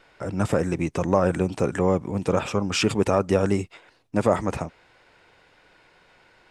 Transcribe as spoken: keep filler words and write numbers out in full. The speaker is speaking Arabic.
النفق اللي بيطلع اللي انت اللي هو وانت رايح شرم الشيخ بتعدي عليه، نفق احمد حمدي.